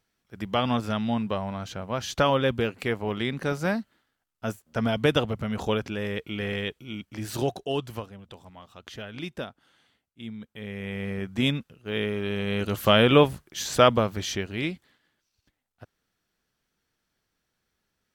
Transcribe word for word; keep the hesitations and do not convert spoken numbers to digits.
ודיברנו על זה המון בעונה שעברה, שאתה עולה בהרכב אולין כזה, אז אתה מאבד הרבה פעמים יכולת ל, ל, ל, לזרוק עוד דברים לתוך המערכה. כשעלית עם אה, דין ר, רפאלוב, סבא ושרי,